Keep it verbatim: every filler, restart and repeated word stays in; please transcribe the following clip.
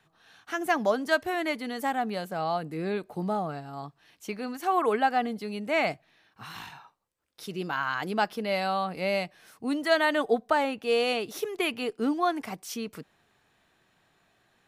항상 먼저 표현해주는 사람이어서 늘 고마워요. 지금 서울 올라가는 중인데 아휴, 길이 많이 막히네요. 예, 운전하는 오빠에게 힘되게 응원 같이 붙